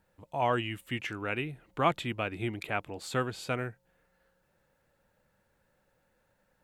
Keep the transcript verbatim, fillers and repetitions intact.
Are You Future Ready? Brought to you by the Human Capital Service Center.